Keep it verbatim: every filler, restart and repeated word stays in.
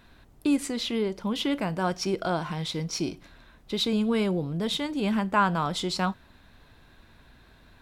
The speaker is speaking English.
意思是同时感到饥饿和生气，这是因为我们的身体和大脑是相